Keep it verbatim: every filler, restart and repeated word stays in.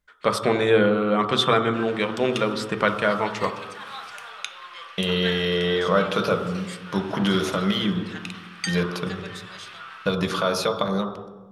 Parce qu'on est euh, un peu sur la même longueur d'onde là où c'était pas le cas avant, tu vois. Et ouais, toi, t'as beaucoup de familles où vous êtes, euh, t'as des frères et sœurs, par exemple?